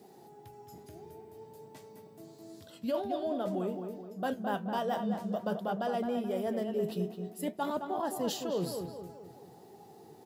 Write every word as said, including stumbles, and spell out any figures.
C'est par rapport à ces choses